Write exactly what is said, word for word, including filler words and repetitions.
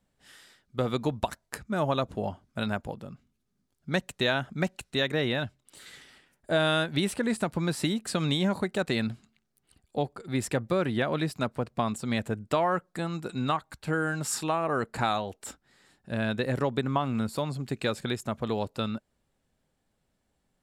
behöver gå back med att hålla på med den här podden. Mäktiga, mäktiga grejer. Uh, vi ska lyssna på musik som ni har skickat in. Och vi ska börja och lyssna på ett band som heter Darkened Nocturne Slaughter Cult. Uh, det är Robin Magnusson som tycker jag ska lyssna på låten